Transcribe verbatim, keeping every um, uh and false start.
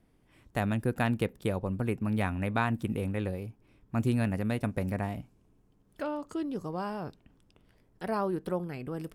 แต่มันคือการเก็บเกี่ยวผลผลิตบางอย่างในบ้านกินเองได้เลยบางทีเงินอาจจะไม่จำเป็นก็ได้ก็ขึ้นอยู่กับว่าเราอยู่ตรงไหนด้วยหรือ